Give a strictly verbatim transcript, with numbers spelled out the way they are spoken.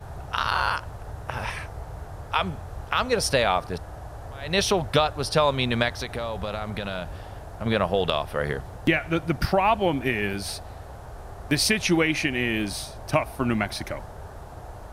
Uh, I'm I'm gonna stay off this. My initial gut was telling me New Mexico, but I'm gonna I'm gonna hold off right here. Yeah, the the problem is the situation is tough for New Mexico.